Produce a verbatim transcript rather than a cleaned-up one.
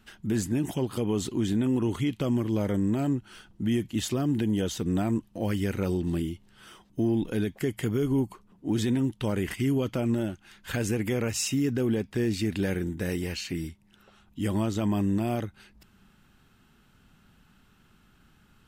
Bizning xalqimiz o'zining ruhiy tamirlaridan buyuk islom dunyosidan ayrilmay, ul ilikka kibeguk o'zining tarixiy vatani hozirgi Rossiya davlati yerlarida yashay. Yangi zamonlar